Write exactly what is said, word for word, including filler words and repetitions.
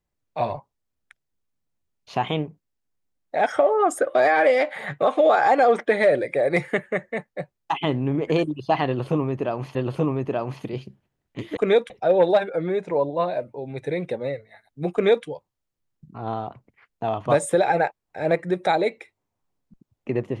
اه. شاحن. يا خلاص هو يعني، ما هو انا قلتها لك يعني. شاحن ايه اللي شاحن اللي طوله متر او متر اللي طوله متر او مترين؟ ممكن يطول، اي والله يبقى متر، والله او مترين كمان يعني، ممكن يطول. اه. طب افكر. بس لا، انا انا كدبت عليك. كده